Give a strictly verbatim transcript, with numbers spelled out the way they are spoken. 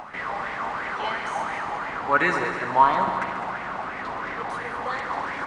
Yes. What is it, and why?